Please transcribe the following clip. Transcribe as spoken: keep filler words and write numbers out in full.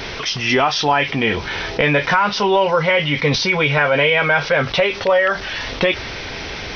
Looks just like new. In the console overhead, you can see we have an A M F M tape player. Take